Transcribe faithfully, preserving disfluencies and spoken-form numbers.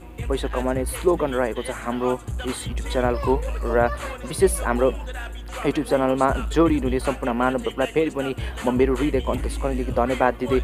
पैसा कमाउने स्लोगन रहेको छ हाम्रो यस युट्युब च्यानलको र विशेष हाम्रो युट्युब च्यानलमा जोडिनुले सम्पूर्ण मानवहरूलाई फेरि पनि म मेरो हृदयको अन्तस्करणदेखि धन्यवाद दिँदै